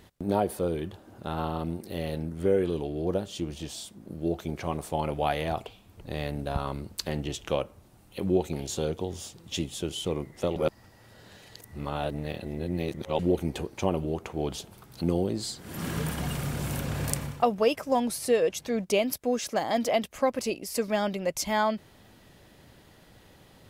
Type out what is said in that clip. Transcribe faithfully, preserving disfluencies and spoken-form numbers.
No food um, and very little water. She was just walking, trying to find a way out, and um, and just got walking in circles. She sort of fell about mud and, and then walking, to, trying to walk towards noise. A week-long search through dense bushland and properties surrounding the town